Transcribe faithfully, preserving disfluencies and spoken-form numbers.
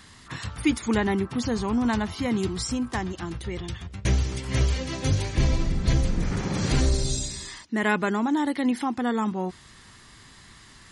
Fito volana anio kosa zao no nanafiany Rosiny tany Antoerana. Miarabanao manaraka ny fampalalam-baovao